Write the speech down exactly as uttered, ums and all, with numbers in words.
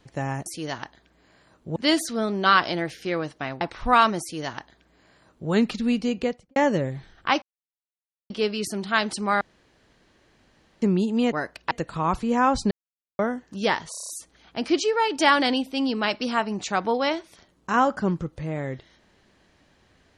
that. See that. This will not interfere with my... I promise you that. When could we get together? I can give you some time tomorrow. To meet me at work at the coffee house next door? Yes. And could you write down anything you might be having trouble with? I'll come prepared.